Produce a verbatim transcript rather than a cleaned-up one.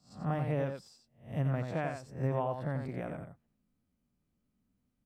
my hips, and my chest, they've all turned together.